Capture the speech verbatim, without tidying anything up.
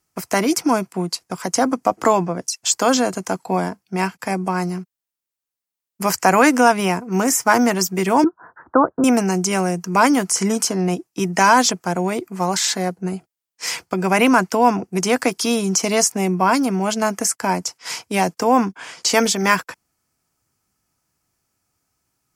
повторить мой путь, то хотя бы попробовать, что же это такое мягкая баня. Во второй главе мы с вами разберем, что именно делает баню целительной и даже порой волшебной. Поговорим о том, где какие интересные бани можно отыскать, и о том, чем же мягкая